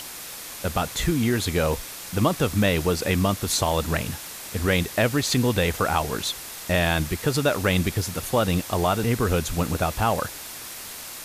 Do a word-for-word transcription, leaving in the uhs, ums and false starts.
About two years ago, the month of May was a month of solid rain. It rained every single day for hours, and because of that rain, because of the flooding, a lot of neighborhoods went without power.